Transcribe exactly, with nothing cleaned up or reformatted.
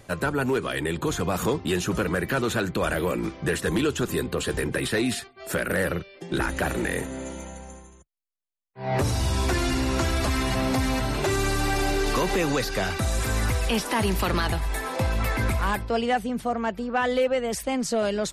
La tabla nueva en el Coso Bajo y en Supermercados Alto Aragón. Desde mil ochocientos setenta y seis, Ferrer, la carne. COPE Huesca. Estar informado. Actualidad informativa, leve descenso en los